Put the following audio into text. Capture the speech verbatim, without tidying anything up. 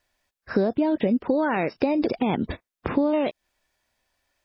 和标准普尔 Standard Amp 普尔